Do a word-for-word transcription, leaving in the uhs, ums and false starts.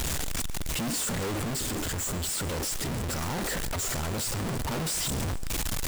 Dies Verhältnis betrifft nicht zuletzt den Irak, Afghanistan und Palästina.